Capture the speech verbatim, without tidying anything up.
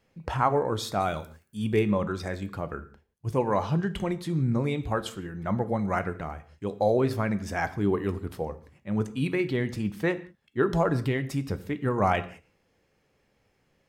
Power or style, eBay Motors has you covered. With over one hundred twenty-two million parts for your number one ride or die, you'll always find exactly what you're looking for. And with eBay Guaranteed Fit, your part is guaranteed to fit your ride